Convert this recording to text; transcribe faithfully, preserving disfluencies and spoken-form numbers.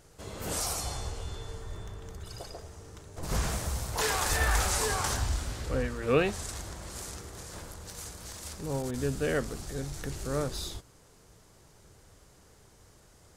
Wait, really? Well, we did there, but good, good for us.